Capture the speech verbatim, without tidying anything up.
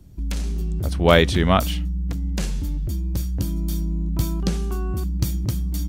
That's way too much.